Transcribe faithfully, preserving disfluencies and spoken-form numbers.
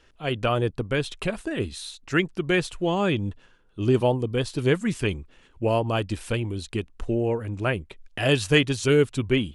I dine at the best cafes, drink the best wine, live on the best of everything, while my defamers get poor and lank, as they deserve to be.